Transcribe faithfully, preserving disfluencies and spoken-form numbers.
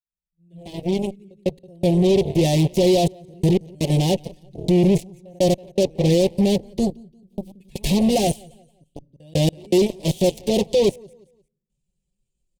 नवीन समोर द्यायच्या या सादरीकरणात दुरुस्तीच्या प्रयत्नात तू थांबलास असंच करतोस.